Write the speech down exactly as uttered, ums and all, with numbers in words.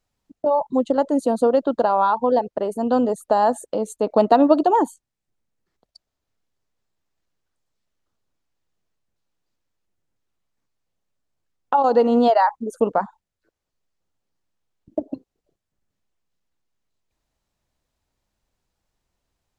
mucho mucho la atención sobre tu trabajo, la empresa en donde estás. Este, cuéntame un poquito más. Oh, de niñera, disculpa.